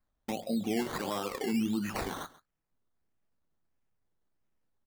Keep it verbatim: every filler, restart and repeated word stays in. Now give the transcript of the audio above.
En, en gros, sur, euh, au niveau du cours.